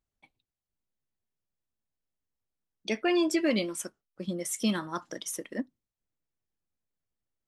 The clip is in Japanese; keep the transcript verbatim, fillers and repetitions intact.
逆にジブリの作品で好きなのあったりする？